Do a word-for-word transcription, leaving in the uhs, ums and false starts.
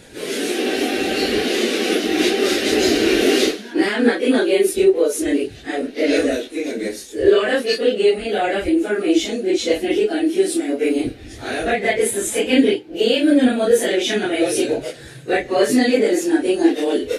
And I have nothing against you personally. I will tell you that. Nothing against you. A lot of people gave me a lot of information which definitely confused my opinion. But that is the secondary. Game in the celebration of But personally, there is nothing at all.